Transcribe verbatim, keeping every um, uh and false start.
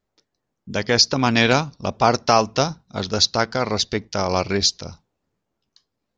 D'aquesta manera la part alta es destaca respecte a la resta.